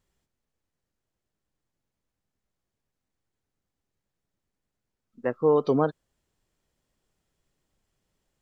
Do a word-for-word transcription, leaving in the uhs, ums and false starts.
দেখো তোমার